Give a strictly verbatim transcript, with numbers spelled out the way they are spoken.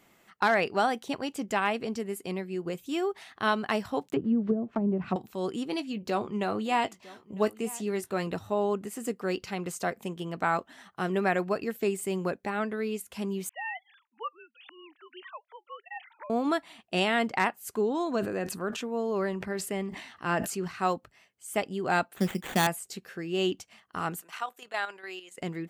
All right. Well, I can't wait to dive into this interview with you. Um, I hope that you will find it helpful. Even if you don't know yet don't know what this yet. year is going to hold, this is a great time to start thinking about, um, no matter what you're facing, what boundaries can you set? What routines will be helpful both at home and at school, whether that's virtual or in person, uh, to help set you up for success, to create um, some healthy boundaries and routines